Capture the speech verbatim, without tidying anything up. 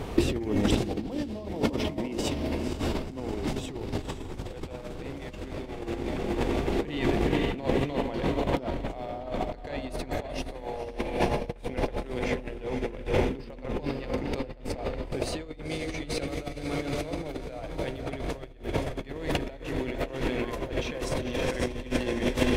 сегодня, что мы нормал пошли вместе. Ну, все. Это ты имеешь в виду при, при нормале. Да. А такая есть инфа, что смертокрыло еще нельзя убивать. Душа дракона не открыта до конца. То есть все имеющиеся на данный момент нормалы, да, они были пройдены. Герои также были пройдены отчасти некоторыми гильдиями.